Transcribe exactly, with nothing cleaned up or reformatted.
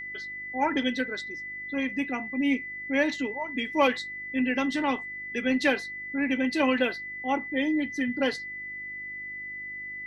or debenture trustees. So if the company fails to or defaults in redemption of debentures to the debenture holders or paying its interest